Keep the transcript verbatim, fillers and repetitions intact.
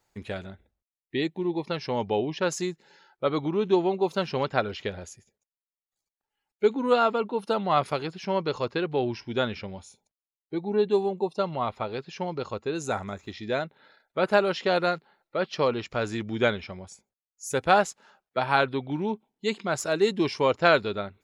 کردن. به یک گروه گفتن شما باهوش هستید و به گروه دوم گفتن شما تلاشگر هستید. به گروه اول گفتن موفقیت شما به خاطر باهوش بودن شماست. به گروه دوم گفتن موفقیت شما به خاطر زحمت کشیدن و تلاش کردن و چالش پذیر بودن شماست. سپس به هر دو گروه یک مسئله دشوارتر دادن